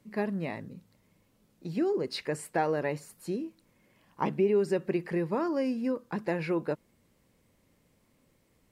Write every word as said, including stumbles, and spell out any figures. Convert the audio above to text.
корнями. Елочка стала расти, а береза прикрывала ее от ожогов.